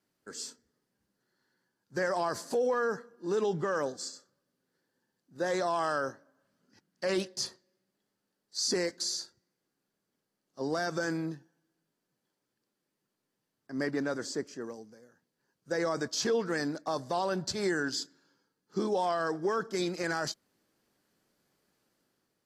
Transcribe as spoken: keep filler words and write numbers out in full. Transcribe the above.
There are four little girls. They are eight, six, eleven, and maybe another six-year-old there. They are the children of volunteers who are working in our